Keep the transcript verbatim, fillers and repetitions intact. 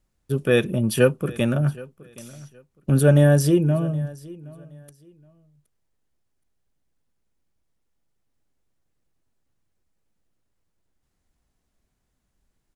Súper en shock, porque no? Un sonido así, no.